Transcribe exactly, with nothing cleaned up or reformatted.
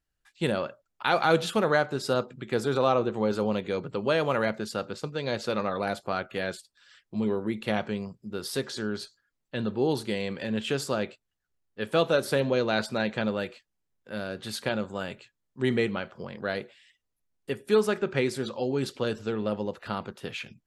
you know, I, I just want to wrap this up because there's a lot of different ways I want to go. But the way I want to wrap this up is something I said on our last podcast when we were recapping the Sixers and the Bulls game. And it's just like, it felt that same way last night, kind of like, uh, just kind of like remade my point, right? It feels like the Pacers always play to their level of competition.